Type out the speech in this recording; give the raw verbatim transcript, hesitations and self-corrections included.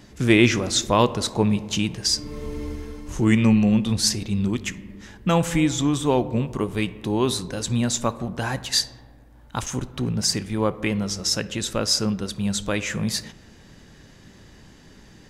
Vejo as faltas cometidas. Fui no mundo um ser inútil. Não fiz uso algum proveitoso das minhas faculdades. A fortuna serviu apenas à satisfação das minhas paixões.